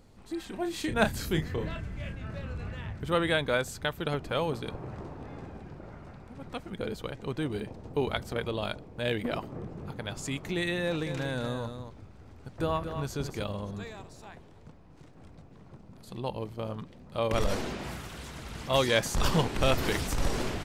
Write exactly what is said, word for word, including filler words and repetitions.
What are you, what are you shooting at this thing for? Which way are we going, guys? Going through the hotel, is it? I don't think we go this way. Or do we? Oh, activate the light. There we go. I can now see clearly now. The darkness is gone. There's a lot of... Um, oh, hello. Oh, yes. Oh, perfect.